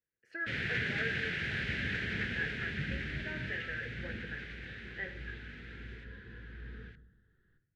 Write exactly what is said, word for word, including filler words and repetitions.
Sir, a large that our thinking about gender is one dimensional, and